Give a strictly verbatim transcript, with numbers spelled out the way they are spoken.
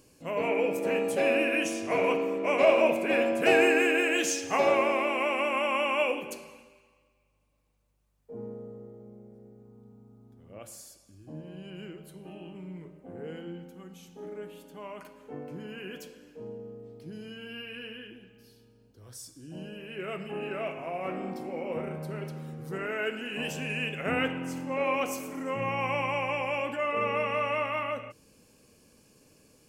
Auf den Tisch schaut, auf den Tisch schaut. Dass ihr zum Elternsprechtag geht, geht, dass ihr mir antwortet, wenn ich ihn etwas frage.